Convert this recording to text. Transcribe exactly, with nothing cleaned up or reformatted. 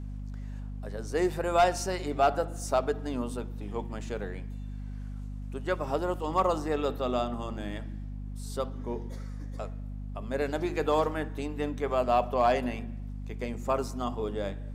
अच्छा, ज़ईफ़ रिवायत से इबादत साबित नहीं हो सकती हुक्म शरई। तो जब हज़रत उमर रज़ी अल्लाह तआला अन्हु ने सबको, अब मेरे नबी के दौर में तीन दिन के बाद आप तो आए नहीं कि कहीं फ़र्ज़ ना हो जाए,